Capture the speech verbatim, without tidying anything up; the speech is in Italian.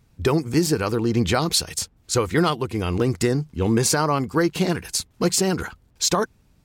don't visit other leading job sites. So if you're not looking on LinkedIn, you'll miss out on great candidates like Sandra. Start